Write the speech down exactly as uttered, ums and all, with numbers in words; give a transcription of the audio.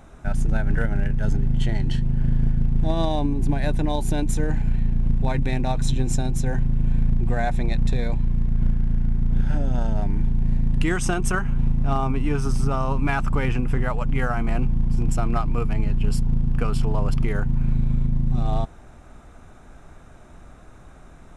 Since I haven't driven it, it doesn't need to change. Um, it's my ethanol sensor, wideband oxygen sensor. I'm graphing it too. Um, gear sensor. Um, it uses a math equation to figure out what gear I'm in. Since I'm not moving, it just goes to the lowest gear. Uh,